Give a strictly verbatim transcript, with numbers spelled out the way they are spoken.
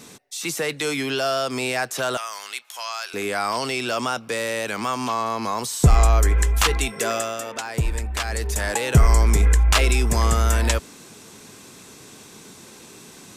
She say, do you love me? I tell her only partly. I only love my bed and my mom, I'm sorry. fifty dub, I even got it tatted on me. eighty-one